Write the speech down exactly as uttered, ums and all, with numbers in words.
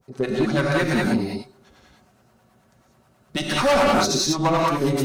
that you have given me, because you are creating